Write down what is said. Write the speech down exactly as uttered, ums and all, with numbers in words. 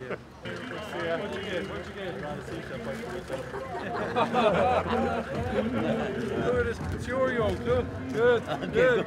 Yeah. What'd you get? What'd you get? Good, it's your yoke. Good, good, good.